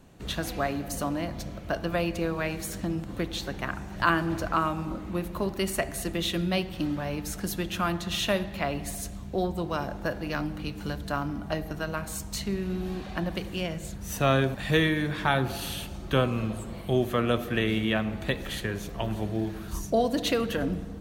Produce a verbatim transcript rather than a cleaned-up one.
which has waves on it, but the radio waves can bridge the gap. And um, we've called this exhibition Making Waves because we're trying to showcase all the work that the young people have done over the last two and a bit years. So who has done all the lovely um, pictures on the walls? All the children.